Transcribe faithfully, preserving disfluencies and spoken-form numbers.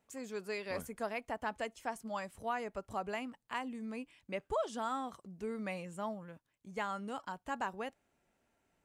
Tu sais, je veux dire, ouais. c'est correct, t'attends peut-être qu'il fasse moins froid, il n'y a pas de problème, allumer, mais pas genre deux maisons, là. Il y en a en tabarouette.